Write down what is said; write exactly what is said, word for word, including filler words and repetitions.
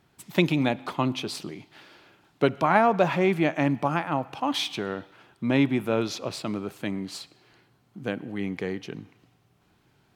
thinking that consciously. But by our behavior and by our posture, maybe those are some of the things that we engage in.